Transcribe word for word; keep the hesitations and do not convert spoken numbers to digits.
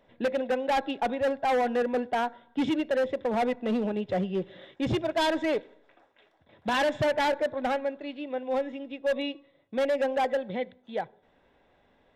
लेकिन गंगा की अविरलता और निर्मलता किसी भी तरह से प्रभावित नहीं होनी चाहिए। इसी प्रकार से भारत सरकार के प्रधानमंत्री जी मनमोहन सिंह जी को भी मैंने गंगा जल भेंट किया।